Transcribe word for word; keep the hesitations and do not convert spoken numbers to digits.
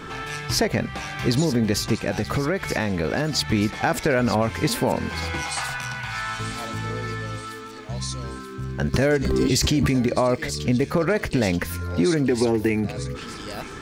Second is moving the stick at the correct angle and speed after an arc is formed. And third is keeping the arc in the correct length during the welding